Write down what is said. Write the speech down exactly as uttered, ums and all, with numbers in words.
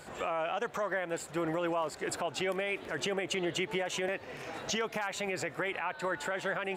Uh, other program that's doing really well is it's called GeoMate, or GeoMate Junior G P S unit. Geocaching is a great outdoor treasure hunting